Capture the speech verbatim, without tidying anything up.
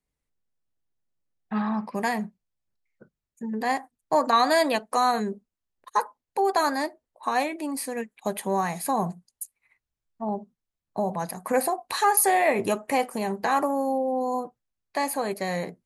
아, 그래. 근데, 어, 나는 약간 팥보다는 과일 빙수를 더 좋아해서, 어, 어, 맞아. 그래서 팥을 옆에 그냥 따로 떼서 이제